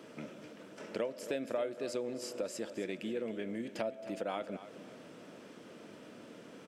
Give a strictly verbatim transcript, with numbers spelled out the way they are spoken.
Trotzdem freut es uns, dass sich die Regierung bemüht hat, die Fragen